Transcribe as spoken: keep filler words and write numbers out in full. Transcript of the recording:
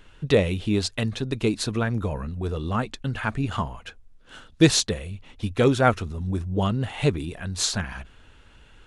Day he has entered the gates of Llangorren with a light and happy heart. This day he goes out of them with one heavy and sad.